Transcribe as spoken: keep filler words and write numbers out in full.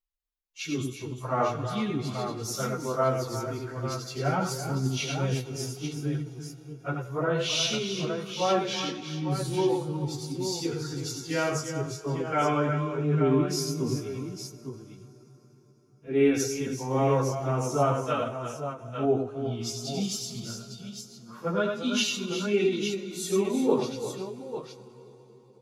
чувство правдивости, согласия христианства начинает испытывать отвращение, фальши и изогнутости всех христианских толкований мира и истории. Резкий поворот назад, Бог есть истина, фанатично верить все ложь.